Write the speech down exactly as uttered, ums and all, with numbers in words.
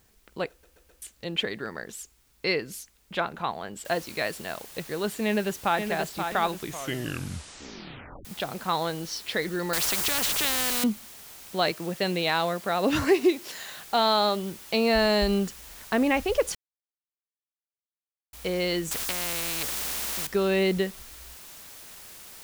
like, in trade rumors, is John Collins, as you guys know. If you're listening to this podcast, this you've probably seen John Collins trade rumor suggestion, like, within the hour, probably. um, and, I mean, I think it's is a good